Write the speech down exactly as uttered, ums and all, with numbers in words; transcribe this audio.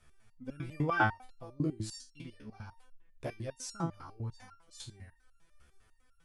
Then he laughed, a loose, idiot laugh, that yet somehow was half a sneer.